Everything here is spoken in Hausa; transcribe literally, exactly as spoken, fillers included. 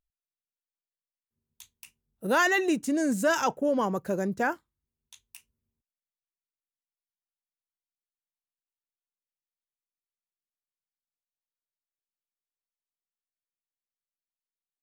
Ranar Litinin za a koma makaranta?